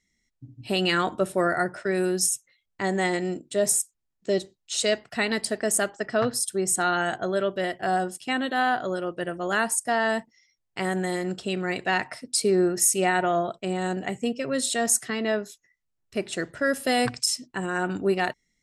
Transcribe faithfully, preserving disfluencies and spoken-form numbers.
hang out before our cruise. And then just the ship kind of took us up the coast. We saw a little bit of Canada, a little bit of Alaska, and then came right back to Seattle. And I think it was just kind of picture perfect. Um, we got